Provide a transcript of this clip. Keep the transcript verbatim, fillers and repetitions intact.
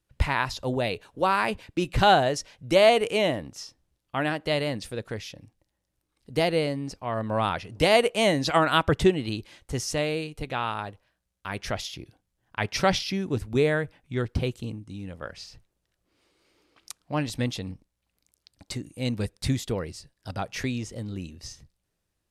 pass away. Why? Because dead ends are not dead ends for the Christian. Dead ends are a mirage. Dead ends are an opportunity to say to God, I trust you. I trust you with where you're taking the universe. I want to just mention, to end with two stories about trees and leaves.